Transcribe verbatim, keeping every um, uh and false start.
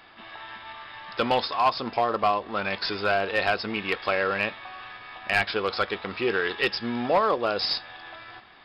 The most awesome part about Linux is that it has a media player in it. It actually looks like a computer. It's more or less